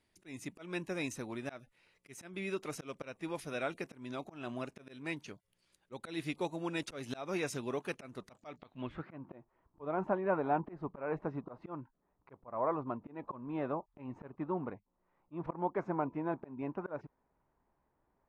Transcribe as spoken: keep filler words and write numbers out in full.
principalmente de inseguridad, que se han vivido tras el operativo federal que terminó con la muerte del Mencho. Lo calificó como un hecho aislado y aseguró que tanto Tapalpa como su gente podrán salir adelante y superar esta situación, que por ahora los mantiene con miedo e incertidumbre. Informó que se mantiene al pendiente de la situación